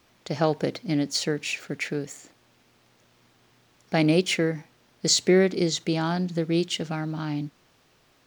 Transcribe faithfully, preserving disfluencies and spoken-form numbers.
to help it in its search for truth. By nature, the spirit is beyond the reach of our mind.